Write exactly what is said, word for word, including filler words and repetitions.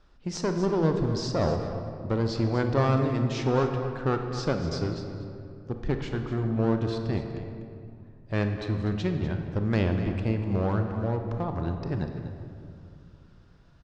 He said little of himself, but as he went on in short, curt sentences, the picture grew more distinct, and to Virginia the man became more and more prominent in it.